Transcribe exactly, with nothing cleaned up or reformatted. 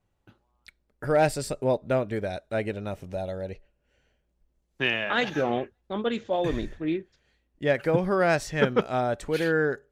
Harass us. Well, don't do that. I get enough of that already. Yeah. I don't. Somebody follow me, please. Yeah, go harass him. Uh, Twitter